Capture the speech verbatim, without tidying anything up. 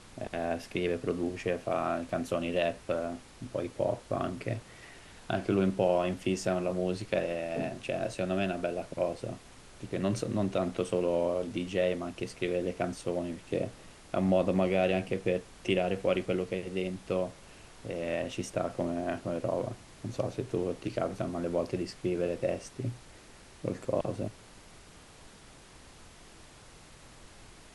eh, scrive, produce, fa canzoni rap, un po' hip hop anche. Anche lui un po' in fissa con la musica e cioè, secondo me è una bella cosa. Perché non, so- non tanto solo il D J, ma anche scrivere le canzoni, perché è un modo magari anche per tirare fuori quello che hai dentro e ci sta come, come roba. Non so se tu ti capita ma alle volte di scrivere testi, qualcosa.